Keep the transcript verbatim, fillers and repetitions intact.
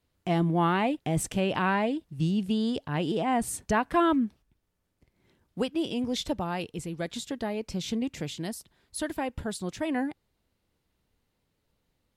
M Y S K I V V I E S dot com. Whitney English Tabai is a registered dietitian nutritionist, certified personal trainer,